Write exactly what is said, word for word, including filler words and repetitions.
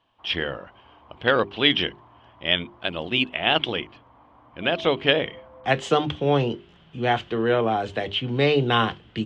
chair, a paraplegic, and an elite athlete. And that's okay. At some point, you have to realize that you may not be